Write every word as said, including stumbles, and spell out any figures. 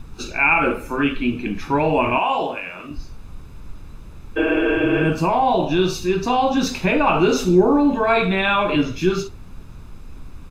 It's out of freaking control on all ends. And it's all just, it's all just chaos. This world right now is just